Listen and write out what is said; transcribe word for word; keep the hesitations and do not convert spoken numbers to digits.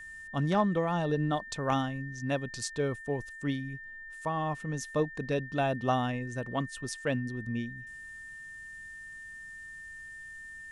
On yonder island not to rise, never to stir forth free, far from his folk a dead lad lies that once was friends with me.